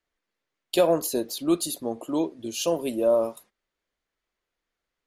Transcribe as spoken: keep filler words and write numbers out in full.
quarante-sept lotissement Clos de Chambriard